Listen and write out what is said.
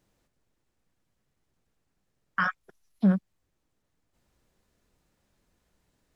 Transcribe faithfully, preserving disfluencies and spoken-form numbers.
아, 응.